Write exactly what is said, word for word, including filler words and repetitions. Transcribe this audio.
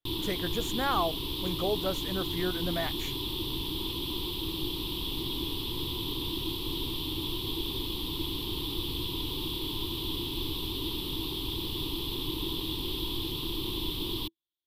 Taker just now when Goldust interfered in the match.